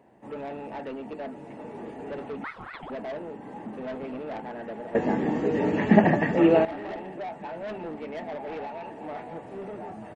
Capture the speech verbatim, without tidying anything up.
Dengan adanya kita bertujuh tiga tahun dengan kayak gini nggak akan ada berkesan. Hilang enggak kangen mungkin ya kalau kehilangan